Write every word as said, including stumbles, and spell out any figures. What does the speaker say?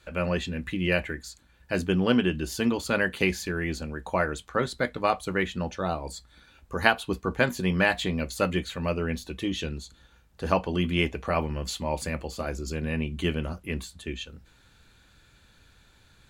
ventilation in pediatrics has been limited to single-center case series and requires prospective observational trials, perhaps with propensity matching of subjects from other institutions to help alleviate the problem of small sample sizes in any given institution.